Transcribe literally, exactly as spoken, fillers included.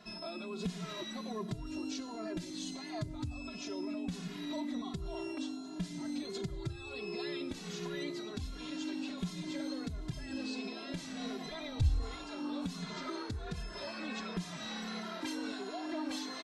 Uh, there was a, uh, a couple reports where children had been stabbed by other children over Pokemon cards. Our kids are going out in gangs in the streets, and they're so used to killing each other in their fantasy games and their video screens and looking at each other and blowing each other. When they walk on the street,